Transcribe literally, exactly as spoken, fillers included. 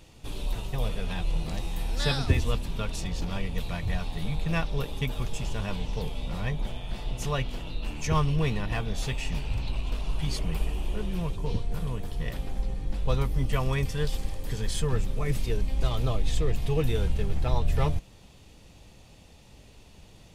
Can't let that happen, right? No. Seven days left of duck season. Now you get back out there. You cannot let Kid Cochise not have a pull, all right? It's like John Wayne not having a six shooter, peacemaker, whatever you want to call it. I don't really care. Why do I bring John Wayne to this? Because I saw his wife the other. No, no, I saw his daughter the other day with Donald Trump.